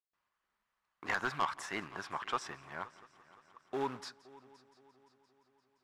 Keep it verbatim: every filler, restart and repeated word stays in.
Ja, das macht Sinn, das macht schon Sinn, ja. Und